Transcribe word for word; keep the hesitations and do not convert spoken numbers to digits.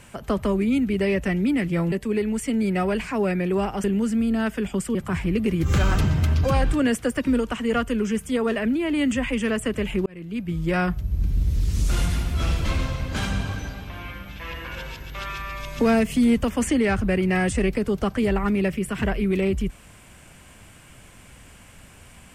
تطاوين بداية من اليوم للمسنين والحوامل والمزمنة في الحصول على لقاح الجريب. وتونس تستكمل التحضيرات اللوجستية والأمنية لإنجاح جلسات الحوار الليبية. وفي تفاصيل أخبارنا، شركة الطاقية العاملة في صحراء ولاية